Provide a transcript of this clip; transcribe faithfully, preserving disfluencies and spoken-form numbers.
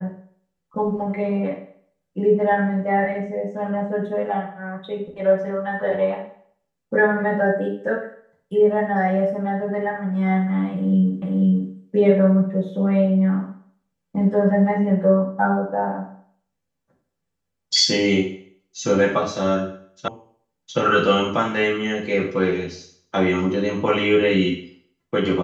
como que literalmente a veces son las ocho de la noche y quiero hacer una tarea, pero me meto a TikTok y de la nada ya son las dos de la mañana y, y pierdo mucho sueño, entonces me siento agotada. Sí, suele pasar, o sea, sobre todo en pandemia, que pues había mucho tiempo libre y pues yo